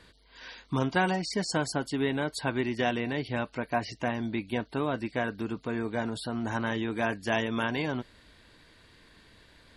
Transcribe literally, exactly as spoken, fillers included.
मन्त्रालयस्य सहसचिवेन छबेरी जालेन ह्यः प्रकाशितायां विज्ञप्तौ अधिकार दुरुपयोगानुसन्धानायोगात् जायमाने